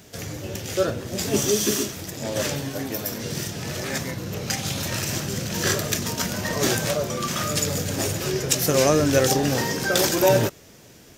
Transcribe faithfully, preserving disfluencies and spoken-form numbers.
sir ಒಳಗೆ ಒಂದೆರಡು room